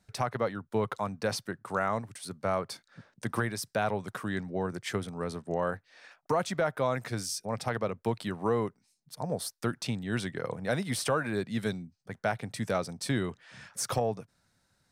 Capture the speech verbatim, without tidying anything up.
talk about your book On Desperate Ground, which was about the greatest battle of the Korean War, the Chosin Reservoir. Brought you back on because I want to talk about a book you wrote. It's almost thirteen years ago. And I think you started it even like back in two thousand two. It's called